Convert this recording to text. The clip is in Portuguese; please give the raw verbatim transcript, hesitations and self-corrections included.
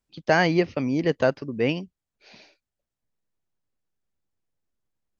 Que tá aí a família, tá tudo bem?